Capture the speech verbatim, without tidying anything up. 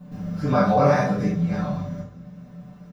คือหมายความว่าแรงมันติดอย่างเงี้ยหรอ